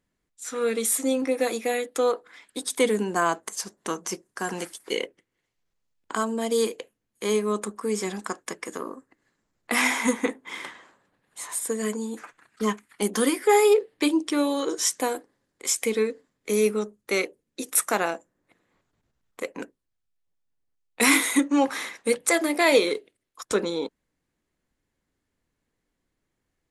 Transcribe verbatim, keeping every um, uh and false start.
そう、リスニングが意外と生きてるんだってちょっと実感できて、あんまり英語得意じゃなかったけど、さすがに。いや、え、どれぐらい勉強した、してる英語って、いつからって、もうめっちゃ長いことに、